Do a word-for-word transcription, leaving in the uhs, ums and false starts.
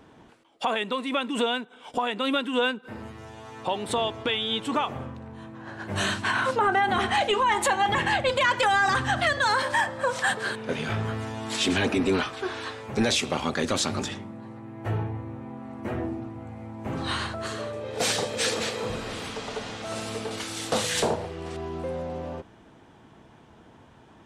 发现通缉犯杜成恩，发现通缉犯杜成恩，封锁病院出口。妈免啦，伊发现成恩啦，伊抓到啊啦，免啦。阿弟啊，先别紧张啦，等下想办法解到三工者。